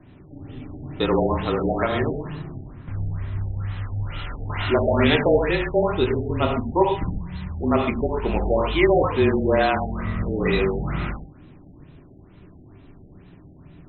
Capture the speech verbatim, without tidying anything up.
pero vamos a ver la camioneta. La camioneta de Texas es una pick-up, una pick-up como cualquiera, ustedes ya eh,